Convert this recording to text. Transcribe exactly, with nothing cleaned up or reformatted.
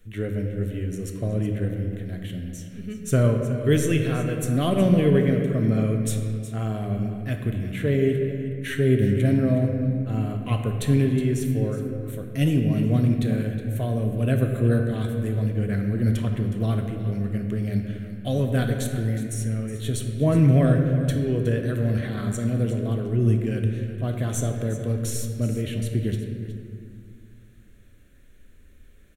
driven reviews, those quality driven connections. Mm-hmm. So, so Grizzly Habits, not only are we going to promote um, equity in trade, trade in general, uh, opportunities for, for anyone wanting to follow whatever career path they want to go down. We're going to talk to a lot of people and we're going to bring in all of that experience. So it's just one more tool that everyone has. I know there's a lot of really good podcasts out there, books, motivational speakers.